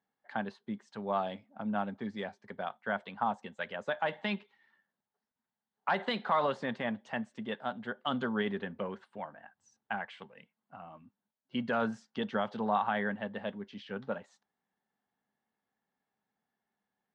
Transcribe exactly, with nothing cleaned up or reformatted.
kind of speaks to why I'm not enthusiastic about drafting Hoskins, I guess. I, I think I think Carlos Santana tends to get under, underrated in both formats, actually. Um, he does get drafted a lot higher in head-to-head, which he should, but I